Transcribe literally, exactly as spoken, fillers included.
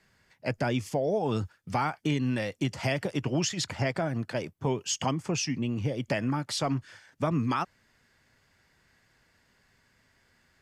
at der i foråret var en, et, hacker, et russisk hackerangreb på strømforsyningen her i Danmark, som var meget